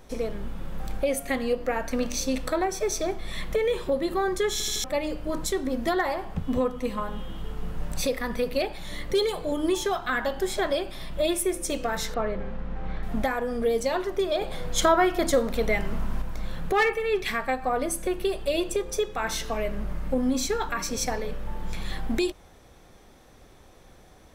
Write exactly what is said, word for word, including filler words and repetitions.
স্থানীয় প্রাথমিক শিক্ষা শেষে তিনি হবিগঞ্জ সরকারি উচ্চ বিদ্যালয়ে ভর্তি হন। সেখান থেকে তিনি উনিশশো আটাত্তর সালে এইচএসসি পাশ করেন। দারুণ রেজাল্ট দিয়ে সবাইকে চমকে দেন। পরে তিনি ঢাকা কলেজ থেকে এইচএসসি পাশ করেন উনিশশো আশি সালে।